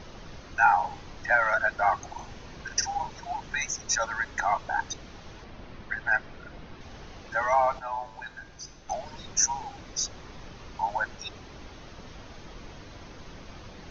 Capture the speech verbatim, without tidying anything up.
Now, Terra and Aqua, the two of you will face each other in combat. Remember, there are no winners, only truths. For when